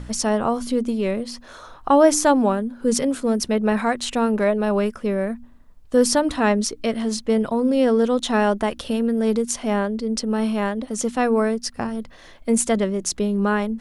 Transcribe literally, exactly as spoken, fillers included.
I sighed all through the years, always someone whose influence made my heart stronger and my way clearer, though sometimes it has been only a little child that came and laid its hand into my hand as if I were its guide, instead of its being mine.